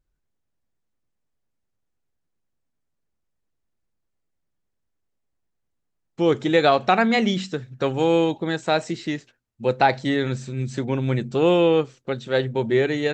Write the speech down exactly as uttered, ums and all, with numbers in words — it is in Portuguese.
Pô, que legal. Tá na minha lista. Então vou começar a assistir. Botar aqui no, no segundo monitor, quando tiver de bobeira e